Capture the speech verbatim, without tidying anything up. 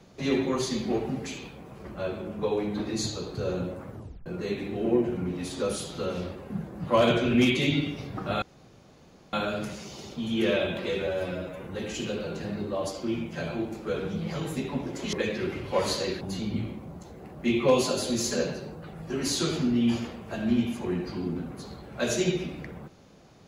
Of course, important. I won't go into this, but uh, a daily board, and we discussed uh, privately in the meeting. Uh, uh, he uh, gave a lecture that I attended last week. I hope uh, the healthy competition better parts they continue, because as we said, there is certainly a need for improvement. I think